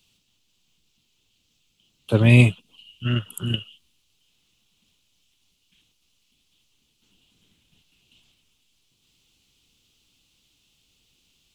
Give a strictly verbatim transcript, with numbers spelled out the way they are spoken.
تمام. إمم، إمم.